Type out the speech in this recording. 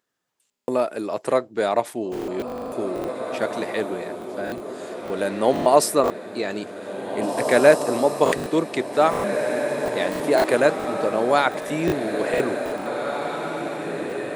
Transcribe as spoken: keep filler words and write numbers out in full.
لأ الأتراك بيعرفوا يطبخوا بشكل حلو يعني فاهم، ولأن هم أصلًا يعني الأكلات المطبخ التركي بتاعهم يعني فيه أكلات متنوعة كتير وحلوة.